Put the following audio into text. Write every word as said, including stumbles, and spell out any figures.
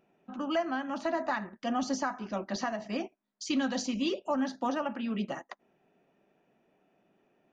El problema no serà tant que no se sàpiga el que s'ha de fer, sinó decidir on es posa la prioritat.